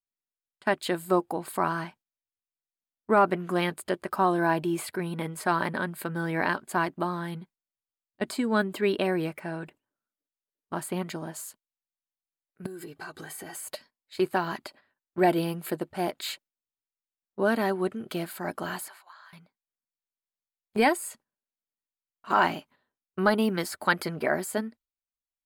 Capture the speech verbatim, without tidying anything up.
Touch of vocal fry. Robin glanced at the caller I D screen and saw an unfamiliar outside line. A two one three area code. Los Angeles. Movie publicist, she thought, readying for the pitch. What I wouldn't give for a glass of wine. Yes? Hi, my name is Quentin Garrison.